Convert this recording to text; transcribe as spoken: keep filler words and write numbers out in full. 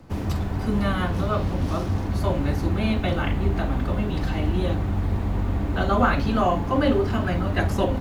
คืองานก็แบบผมก็ส่งเรซูเม่ไปหลายที่แต่มันก็ไม่มีใครเรียกแล้วระหว่างที่รอก็ไม่รู้ทำอะไรนอกจากส่ง